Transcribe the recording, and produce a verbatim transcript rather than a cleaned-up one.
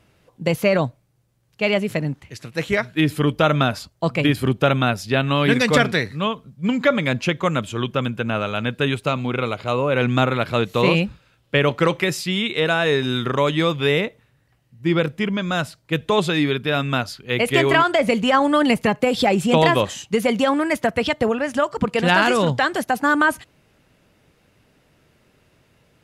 De cero. ¿Qué harías diferente? ¿Estrategia? Disfrutar más. Okay. Disfrutar más. Ya no, no ir engancharte. Con, no, nunca me enganché con absolutamente nada. La neta, yo estaba muy relajado. Era el más relajado de todos. Sí. Pero creo que sí era el rollo de divertirme más. Que todos se divirtieran más. Eh, es que, que entraron un... desde el día uno en la estrategia. Y si entras todos. desde el día uno en la estrategia, te vuelves loco porque no claro. estás disfrutando. Estás nada más...